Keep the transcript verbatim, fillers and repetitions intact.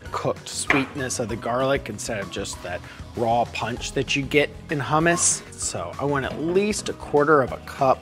cooked sweetness of the garlic instead of just that raw punch that you get in hummus. So I want at least a quarter of a cup